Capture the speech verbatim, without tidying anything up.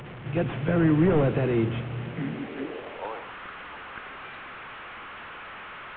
It gets very real at that age.